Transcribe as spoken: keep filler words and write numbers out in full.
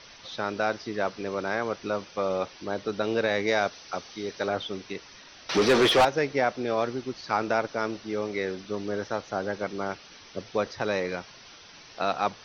शानदार चीज आपने बनाया, मतलब अ, मैं तो दंग रह गया आप, आपकी ये कला सुन के। मुझे विश्वास है कि आपने और भी कुछ शानदार काम किए होंगे जो मेरे साथ साझा करना आपको अच्छा लगेगा। अ, आप